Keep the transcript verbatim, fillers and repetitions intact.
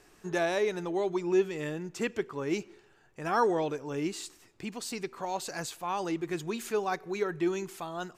day and in the world we live in, typically, in our world at least, people see the cross as folly because we feel like we are doing fine